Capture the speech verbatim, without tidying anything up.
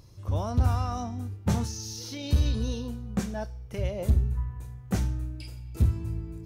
この年になって